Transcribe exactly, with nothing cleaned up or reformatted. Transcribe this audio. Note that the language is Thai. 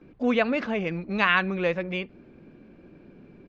กูยังไม่เคยเห็นงานมึงเลยสักนิด